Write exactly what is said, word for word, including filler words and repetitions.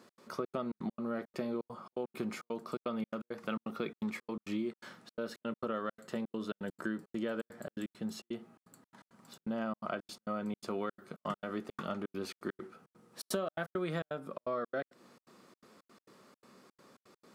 click on one rectangle, hold control, click on the other, then I'm going to click control G. So that's going to put our rectangles in a group together, as you can see. So now I just know I need to work on everything under this group. So after we have our rect